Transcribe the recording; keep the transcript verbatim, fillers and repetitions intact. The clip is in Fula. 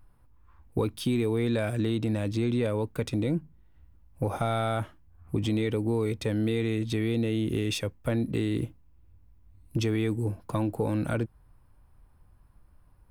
wakkire woyla leydi Najeriya wakkati nden o ha ujunere go'o e tammere jewenayi e shappanɗe jewego kanko on ardi